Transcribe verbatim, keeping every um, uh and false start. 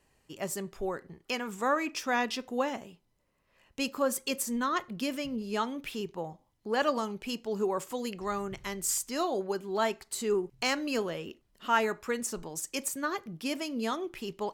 as important in a very tragic way, because it's not giving young people, let alone people who are fully grown and still would like to emulate higher principles, it's not giving young people